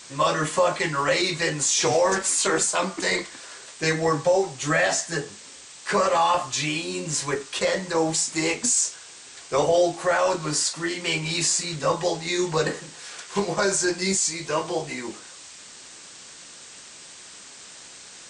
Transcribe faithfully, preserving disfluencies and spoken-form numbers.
motherfucking Ravens shorts or something. They were both dressed in cut-off jeans with kendo sticks. The whole crowd was screaming E C W, but it wasn't E C W.